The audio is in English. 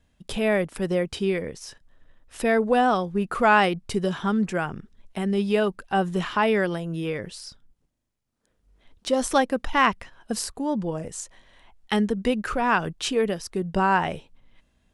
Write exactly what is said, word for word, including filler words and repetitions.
cared for their tears. Farewell, we cried to the humdrum and the yoke of the hireling years. Just like a pack of schoolboys, and the big crowd cheered us goodbye.